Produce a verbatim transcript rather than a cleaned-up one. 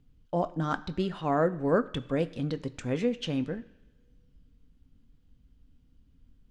ought not to be hard work to break into the treasure chamber.